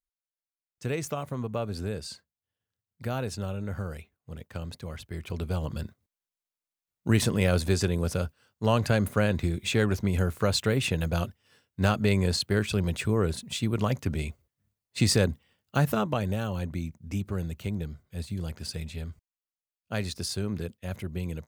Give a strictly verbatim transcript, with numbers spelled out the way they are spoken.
Today's thought from above is this: God is not in a hurry when it comes to our spiritual development. Recently, I was visiting with a longtime friend who shared with me her frustration about not being as spiritually mature as she would like to be. She said, "I thought by now I'd be deeper in the kingdom, as you like to say, Jim. I just assumed that after being in a